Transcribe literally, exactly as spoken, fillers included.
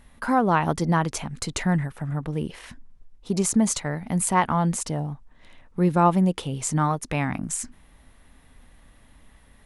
Carlyle did not attempt to turn her from her belief. He dismissed her and sat on still, revolving the case in all its bearings.